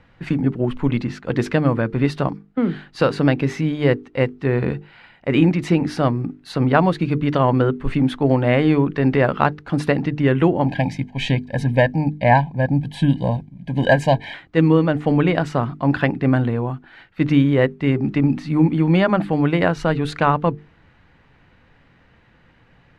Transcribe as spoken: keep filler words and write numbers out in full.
film jo bruges politisk, og det skal man jo være bevidst om. Mm. Så, så man kan sige, at, at, øh, at en af de ting, som, som jeg måske kan bidrage med på Filmskolen, er jo den der ret konstante dialog omkring sit projekt. Altså, hvad den er, hvad den betyder. Du ved, altså, den måde, man formulerer sig omkring det, man laver. Fordi at det, det, jo, jo mere man formulerer sig, jo skarpere